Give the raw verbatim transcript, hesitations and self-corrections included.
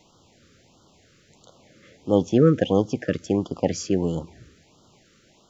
найти в интернете картинки красивые